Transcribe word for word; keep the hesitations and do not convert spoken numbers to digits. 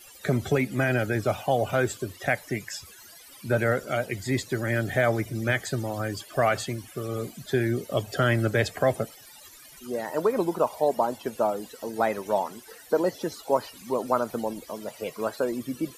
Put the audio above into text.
complete manner. There's a whole host of tactics that are, uh, exist around how we can maximise pricing for to obtain the best profit. Yeah, and we're going to look at a whole bunch of those later on, but let's just squash one of them on, on the head. Like, so if you did